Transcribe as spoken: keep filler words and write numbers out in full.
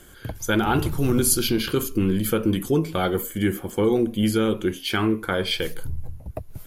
Seine antikommunistischen Schriften lieferten die Grundlage für die Verfolgung dieser durch Chiang Kai-shek.